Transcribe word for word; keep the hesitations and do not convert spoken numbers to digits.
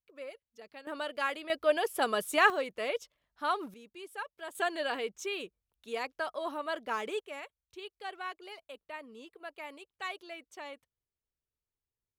बेर जखन हमर गाड़ीमे कोनो समस्या होइत अछि, हम वीपीसँ प्रसन्न रहैत छी किएक तँ ओ हमर गाड़ीकेँ ठीक करबाक लेल एकटा नीक मैकेनिक ताकि लैत छथि।